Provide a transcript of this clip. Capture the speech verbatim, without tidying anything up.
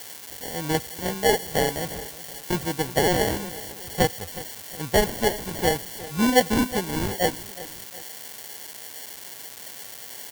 And this in that famous is the divine purpose. And that's it, he says, you will be to me as